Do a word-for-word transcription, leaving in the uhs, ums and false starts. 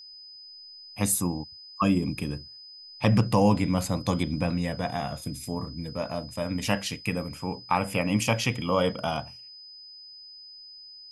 تحسه قيم كده. بحب الطواجن مثلا، طاجن بامية بقى في الفرن بقى، فاهم، مشكشك كده من فوق، عارف يعني ايه مشكشك؟ اللي هو يبقى